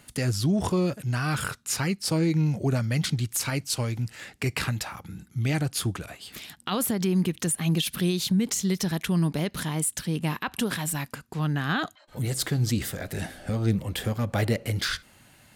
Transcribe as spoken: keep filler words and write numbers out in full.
der Suche nach Zeitzeugen oder Menschen, die Zeitzeugen gekannt haben. Mehr dazu gleich. Außerdem gibt es ein Gespräch mit Literaturnobelpreisträger Abdulrazak Gurnah. Und jetzt können Sie, verehrte Hörerinnen und Hörer, bei der Entstehung